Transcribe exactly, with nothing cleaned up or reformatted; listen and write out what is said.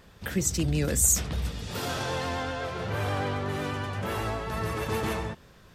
Christy Mewis.